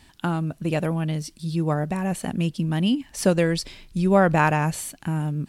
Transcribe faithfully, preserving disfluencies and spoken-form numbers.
Um, the other one is you are a badass at making money. So there's you are a badass um,